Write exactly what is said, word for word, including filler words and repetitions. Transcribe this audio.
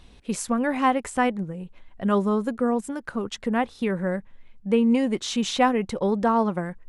He swung her hat excitedly, and although the girls in the coach could not hear her, they knew that she shouted to old Dolliver,